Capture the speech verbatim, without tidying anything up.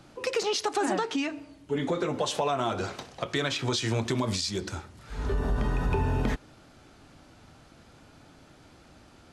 O que, que a gente tá fazendo é. aqui? Por enquanto eu não posso falar nada. Apenas que vocês vão ter uma visita.